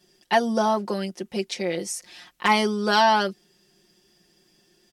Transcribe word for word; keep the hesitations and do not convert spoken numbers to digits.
I love going through pictures. I love